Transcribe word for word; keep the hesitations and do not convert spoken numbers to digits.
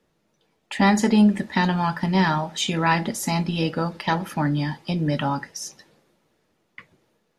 Transiting the Panama Canal, she arrived at San Diego, California in mid-August.